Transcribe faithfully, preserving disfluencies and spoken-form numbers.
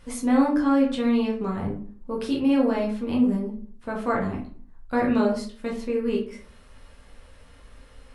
This melancholy journey of mine will keep me away from England for a fortnight, or at most for three weeks.